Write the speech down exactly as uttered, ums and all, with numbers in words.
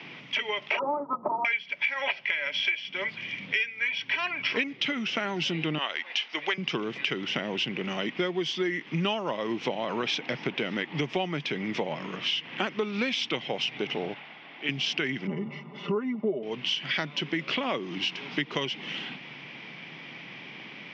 to a privatised healthcare system in this country. In two thousand eight, the winter of two thousand eight, there was the norovirus epidemic, the vomiting virus. At the Lister Hospital in Stevenage, three wards had to be closed because